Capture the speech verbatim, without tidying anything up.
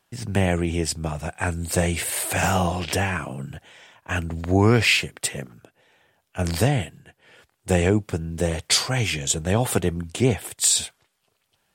with Mary his mother, and they fell down and worshipped him. And then they opened their treasures and they offered him gifts.